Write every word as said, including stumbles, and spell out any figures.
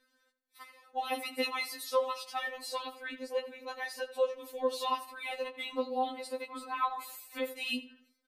Why think they wasted so much time in Saw three? Because like, like I said, told you before, Saw three ended up being the longest. I think it was an hour fifty.